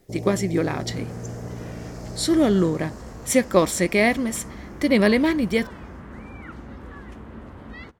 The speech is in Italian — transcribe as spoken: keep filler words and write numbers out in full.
quasi violacei. Solo allora si accorse che Hermes teneva le mani dietro